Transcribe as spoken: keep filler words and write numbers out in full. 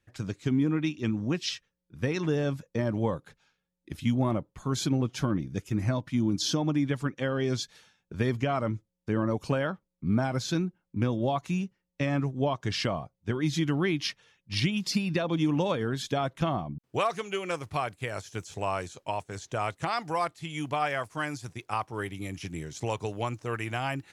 to the community in which they live and work. If you want a personal attorney that can help you in so many different areas, they've got them. They're in Eau Claire, Madison, Milwaukee, and Waukesha. They're easy to reach. G T W lawyers dot com. Welcome to another podcast at Sly's Office dot com, brought to you by our friends at the Operating Engineers, Local one thirty-nine